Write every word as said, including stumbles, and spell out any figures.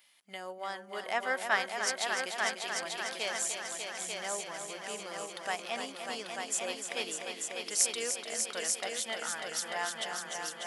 No one would ever find his cheek attempting when he kissed, and no one would be moved by any feeling save pity to stoop and put affectionate arms around Jonesy.